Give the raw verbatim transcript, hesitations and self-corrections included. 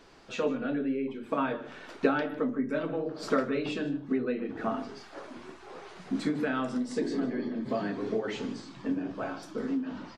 Children under the age of five died from preventable starvation-related causes. two thousand six hundred five abortions in that last thirty minutes.